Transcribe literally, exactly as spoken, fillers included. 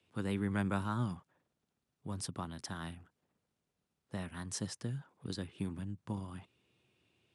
Will they remember how, once upon a time, their ancestor was a human boy?